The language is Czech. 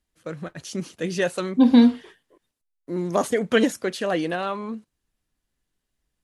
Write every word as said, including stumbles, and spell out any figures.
informační, takže já jsem mm-hmm. vlastně úplně skočila jinam.